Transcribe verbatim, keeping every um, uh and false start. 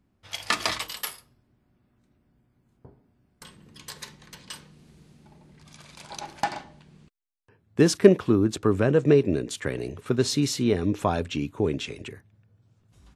This concludes preventive maintenance training for the C C M five G coin changer.